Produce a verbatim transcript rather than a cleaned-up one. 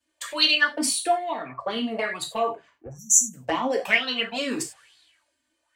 tweeting up a storm claiming there was, quote, ballot counting abuse.